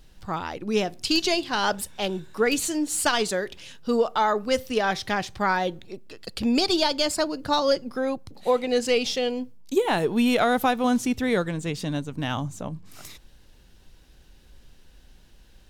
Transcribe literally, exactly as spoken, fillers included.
Pride. We have T J Hubbs and Grayson Seisert, who are with the Oshkosh Pride committee, I guess I would call it, group, organization. Yeah, we are a five oh one c three organization as of now. So,